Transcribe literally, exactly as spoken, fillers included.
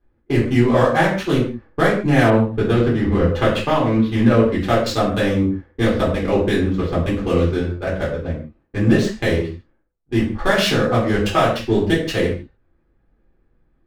If you are actually, right now, for those of you who have touch phones, you know if you touch something, you know, something opens or something closes, that type of thing. In this case, the pressure of your touch will dictate